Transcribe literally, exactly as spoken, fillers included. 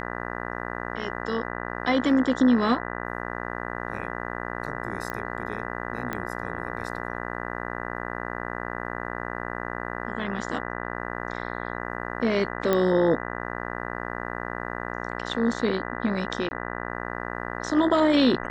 えっと、アイテム的には、はい、各ステップで何を使うのがベストか。わかりました。えっと、化粧水、乳液。その場合、